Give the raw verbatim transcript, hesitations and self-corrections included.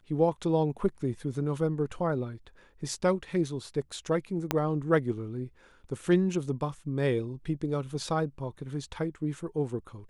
He walked along quickly through the November twilight, his stout hazel stick striking the ground regularly, the fringe of the buff mail peeping out of a side pocket of his tight reefer overcoat.